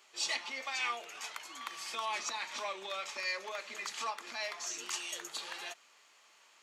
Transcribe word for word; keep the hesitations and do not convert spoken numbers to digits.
Check him out. Nice acro work there, working his front pegs.